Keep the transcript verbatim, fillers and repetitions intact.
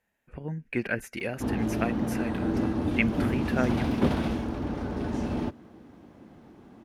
Die Bevölkerung gilt als die erste im zweiten Zeitalter, dem Treta-Yuga.